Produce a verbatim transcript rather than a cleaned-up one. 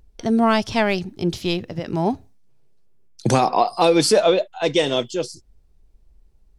the Mariah Carey interview a bit more? Well, I, I was I, again. I've just